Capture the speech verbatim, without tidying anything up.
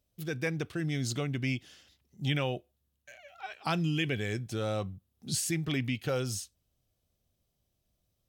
that then the premium is going to be, you know, unlimited uh, simply because